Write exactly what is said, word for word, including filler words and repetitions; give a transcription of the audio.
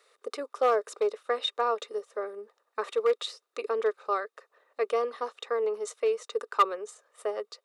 The two clerks made a fresh bow to the throne, after which the under clerk, again half turning his face to the Commons, said,